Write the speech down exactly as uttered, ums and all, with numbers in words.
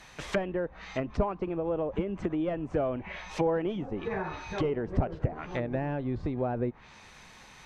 defender and taunting him a little into the end zone for an easy Gators touchdown. And now you see why they